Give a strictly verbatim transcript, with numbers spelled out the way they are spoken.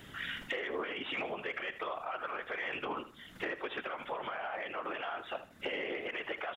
eh, hicimos un decreto al referéndum que después se transforma en ordenanza. Eh, en este caso